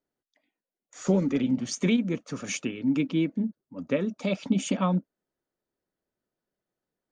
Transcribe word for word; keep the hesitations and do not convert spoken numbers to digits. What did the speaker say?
Von der Industrie wird zu verstehen gegeben, modelltechnische Anpassungen